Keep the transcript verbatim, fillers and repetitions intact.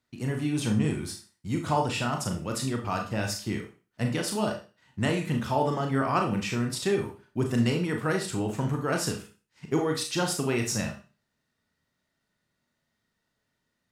The interviews or news, you call the shots on what's in your podcast queue. And guess what? Now you can call them on your auto insurance too, with the Name Your Price tool from Progressive. It works just the way it sounds.